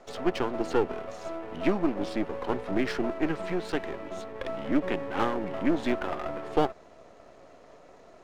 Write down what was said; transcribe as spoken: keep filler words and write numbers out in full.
Switch on the service. You will receive a confirmation in a few seconds and you can now use your card for